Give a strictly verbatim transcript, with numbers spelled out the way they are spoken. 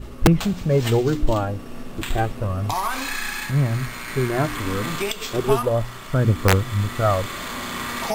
Patience made no reply. He passed on, and soon afterward, Edward lost sight of her in the crowd.